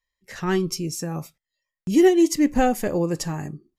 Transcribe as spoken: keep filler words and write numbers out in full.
Kind to yourself. You don't need to be perfect all the time.